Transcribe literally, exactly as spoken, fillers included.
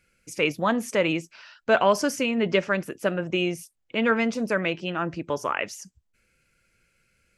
phase one studies, but also seeing the difference that some of these interventions are making on people's lives.